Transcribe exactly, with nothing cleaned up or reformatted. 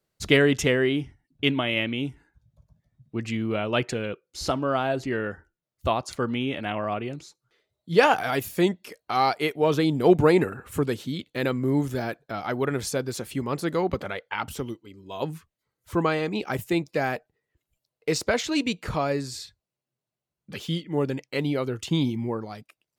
Scary Terry in Miami. Would you uh, like to summarize your thoughts for me and our audience? Yeah, I think uh, it was a no-brainer for the Heat and a move that uh, I wouldn't have said this a few months ago, but that I absolutely love for Miami. I think that especially because the Heat more than any other team were like